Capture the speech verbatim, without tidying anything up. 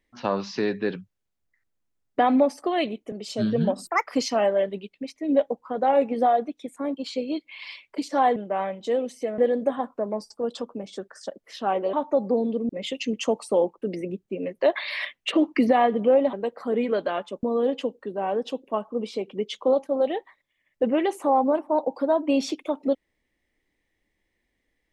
Tavsiye ederim. Ben Moskova'ya gittim bir Hı şekilde. hı. Moskova kış aylarında gitmiştim ve o kadar güzeldi ki sanki şehir kış aylarından önce Rusya'nın hatta Moskova çok meşhur kış, kış ayları. Hatta dondurma meşhur çünkü çok soğuktu bizi gittiğimizde. Çok güzeldi böyle de karıyla daha çok. Maları çok güzeldi. Çok farklı bir şekilde çikolataları ve böyle salamları falan o kadar değişik tatları